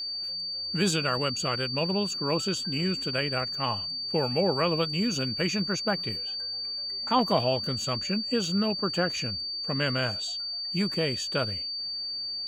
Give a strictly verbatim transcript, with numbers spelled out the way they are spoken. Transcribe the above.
Visit our website at multiple sclerosis news today dot com for more relevant news and patient perspectives. Alcohol consumption is no protection from M S. U K study.